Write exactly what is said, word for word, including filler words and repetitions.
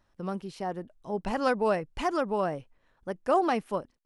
The monkey shouted, "Oh, peddler boy, peddler boy, let go my foot."